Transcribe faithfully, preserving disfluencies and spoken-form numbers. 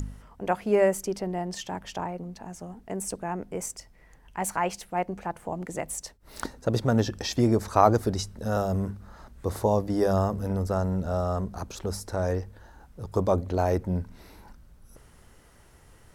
Und auch hier ist die Tendenz stark steigend. Also Instagram ist als Reichweitenplattform gesetzt. Jetzt habe ich mal eine schwierige Frage für dich, ähm, bevor wir in unseren ähm, Abschlussteil rübergleiten.